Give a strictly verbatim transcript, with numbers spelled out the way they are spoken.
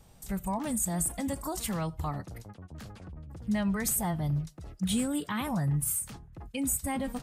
performances in the cultural park. Number seven. Gili Islands. Instead of a